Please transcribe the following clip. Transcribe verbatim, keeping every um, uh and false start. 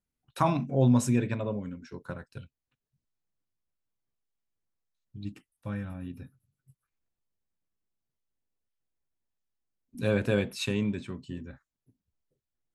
Tam olması gereken adam oynamış o karakteri. Rick bayağı iyiydi. Evet evet, şeyin de çok iyiydi.